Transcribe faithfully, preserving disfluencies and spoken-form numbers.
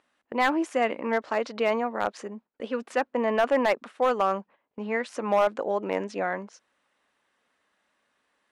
But now he said, in reply to Daniel Robson, that he would step in another night before long and hear some more of the old man's yarns.